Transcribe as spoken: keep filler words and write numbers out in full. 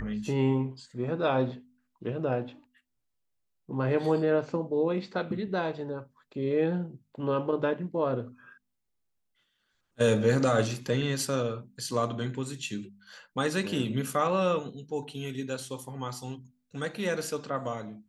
Realmente. Sim, verdade, verdade. Uma remuneração boa e estabilidade, né? Porque tu não é mandado embora. É verdade, tem essa, esse lado bem positivo. Mas aqui, É. me fala um pouquinho ali da sua formação, como é que era seu trabalho?